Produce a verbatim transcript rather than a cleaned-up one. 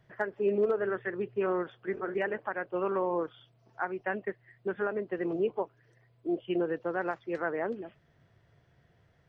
dejan sin uno de los servicios primordiales para todos los habitantes, no solamente de Muñico, sino de toda la Sierra de Ávila.